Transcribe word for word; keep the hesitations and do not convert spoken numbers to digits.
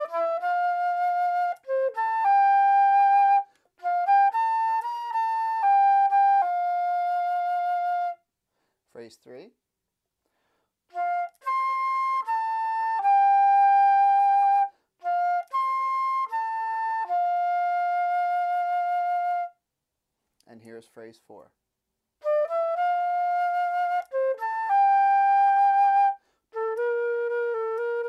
Phrase three. And here's phrase four.